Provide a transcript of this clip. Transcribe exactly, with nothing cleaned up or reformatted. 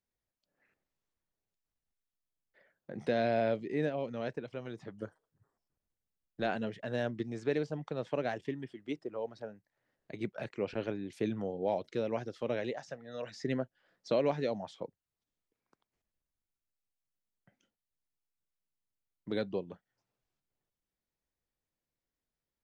انت ايه نوع- نوعيات الافلام اللي تحبها؟ لا انا مش، انا بالنسبه لي مثلا ممكن اتفرج على الفيلم في البيت، اللي هو مثلا اجيب اكل واشغل الفيلم واقعد كده لوحدي اتفرج عليه، احسن من ان انا اروح السينما سواء لوحدي او مع اصحابي. بجد والله.